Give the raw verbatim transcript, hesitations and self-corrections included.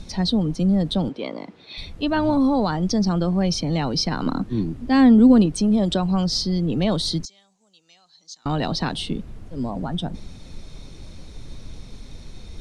才是我们今天的重点哎。一般问候完正常都会闲聊一下嘛，嗯，但如果你今天的状况是你没有时间或你没有很想要聊下去，怎么婉转？